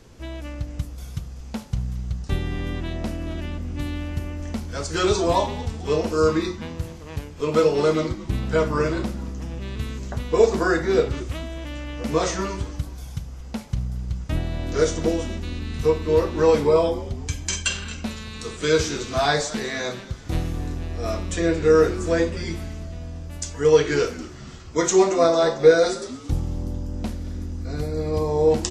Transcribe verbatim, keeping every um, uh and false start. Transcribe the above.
That's good as well. A little herby, a little bit of lemon pepper in it. Both are very good. The mushrooms, vegetables cooked really well. The fish is nice and uh, tender and flaky. Really good. Which one do I like best? Oh,